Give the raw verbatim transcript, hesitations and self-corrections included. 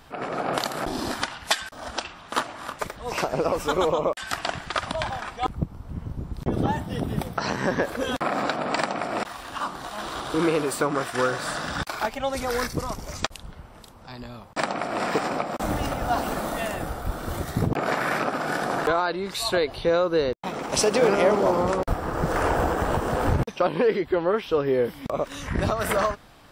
老师傅。哦，We made it so much worse. I can only get one foot off. I know. God, you straight killed it. I said do an air wall. Trying to make a commercial here. That was all.